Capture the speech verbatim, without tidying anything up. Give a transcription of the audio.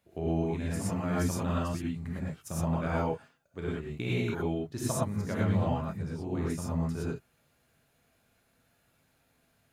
or, you know, someone knows someone else who you can connect someone out, whether it be a gig or just something's going on. I think there's always someone to